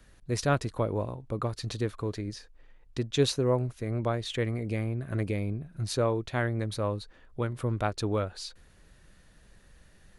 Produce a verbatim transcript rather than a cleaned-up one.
They started quite well, but got into difficulties, did just the wrong thing by straining again and again, and so, tiring themselves, went from bad to worse.